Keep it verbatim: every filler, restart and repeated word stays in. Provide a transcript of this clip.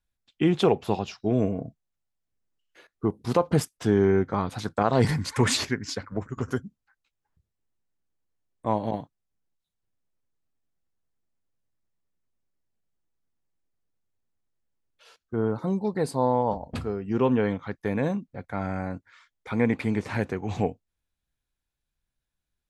일절 없어가지고 그 부다페스트가 사실 나라 이름인지 도시 이름인지 잘 모르거든. 어, 어. 그 한국에서 그 유럽 여행을 갈 때는 약간 당연히 비행기 타야 되고